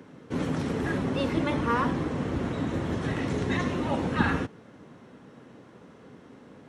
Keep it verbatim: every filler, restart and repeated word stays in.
ดีขึ้นไหมคะ